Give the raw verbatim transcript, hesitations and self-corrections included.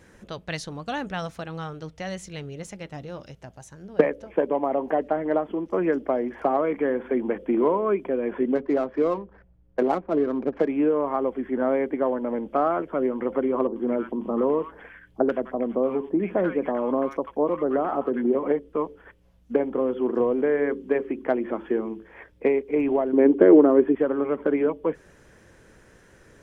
Presumo que los empleados fueron a donde usted a decirle, mire, secretario, está pasando se, esto. Se tomaron cartas en el asunto y el país sabe que se investigó y que de esa investigación, ¿verdad?, salieron referidos a la Oficina de Ética Gubernamental, salieron referidos a la Oficina del Contralor, al Departamento de Justicia, y que cada uno de esos foros, ¿verdad?, atendió esto dentro de su rol de, de fiscalización. Eh, e igualmente, una vez hicieron los referidos, pues